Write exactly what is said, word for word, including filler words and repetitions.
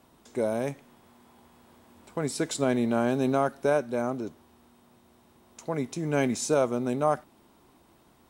guy, twenty-six ninety-nine. They knocked that down to twenty-two ninety-seven. They knocked